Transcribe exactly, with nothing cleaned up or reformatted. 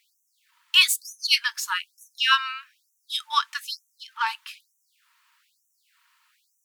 It's it looks like. Um, what does he eat like?